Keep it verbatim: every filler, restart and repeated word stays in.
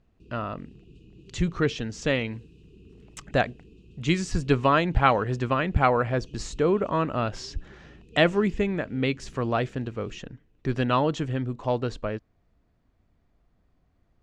um, to Christians saying that Jesus' divine power, his divine power has bestowed on us everything that makes for life and devotion through the knowledge of him who called us by his